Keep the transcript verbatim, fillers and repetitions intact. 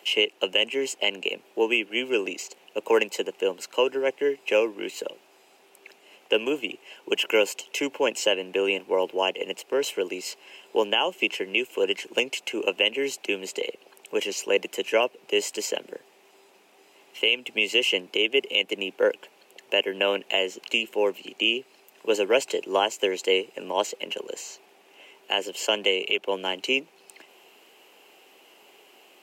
shit Avengers Endgame will be re-released, according to the film's co-director Joe Russo. The movie, which grossed two point seven billion dollars worldwide in its first release, will now feature new footage linked to Avengers Doomsday, which is slated to drop this December. Famed musician David Anthony Burke, better known as D four V D, was arrested last Thursday in Los Angeles. As of Sunday, April nineteenth,